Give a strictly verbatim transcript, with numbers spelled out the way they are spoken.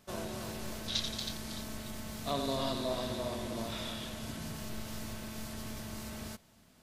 Allah Allah Allah Allah.